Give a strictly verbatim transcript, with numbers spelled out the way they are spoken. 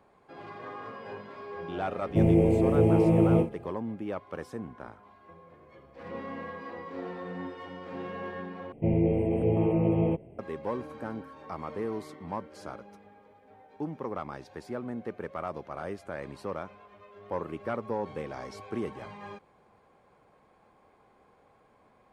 La Radiodifusora Nacional de Colombia presenta de Wolfgang Amadeus Mozart, un programa especialmente preparado para esta emisora por Ricardo de la Espriella.